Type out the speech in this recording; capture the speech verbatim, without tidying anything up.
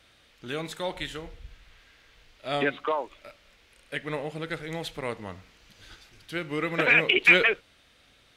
Leon Skalk hierso. Um, ja, Skalk. Ek moet nou ongelukkig Engels praat, man. Twee boere moet nou Engels... Twee,